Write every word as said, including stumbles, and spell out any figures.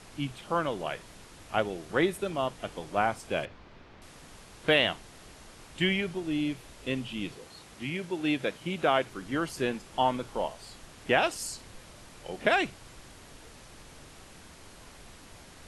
eternal life. I will raise them up at the last day. Bam. Do you believe in Jesus? Do you believe that he died for your sins on the cross? Yes? Okay.